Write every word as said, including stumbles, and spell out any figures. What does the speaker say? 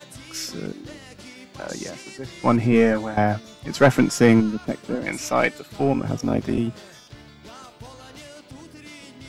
Uh, yeah, so this one here where it's referencing the text area inside the form that has an I D.